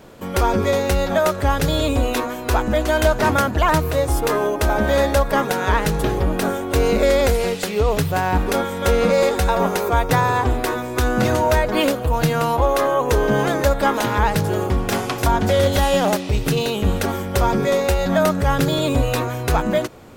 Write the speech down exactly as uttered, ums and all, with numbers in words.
Pape, look at me. Pape, don't look at my black face, oh. Pape, look at my heart, hey, hey, Jehovah, hey, our Father. You are the coin, oh. Look at my heart, oh. Pape, lay your picking. Pape, look at me. Pape.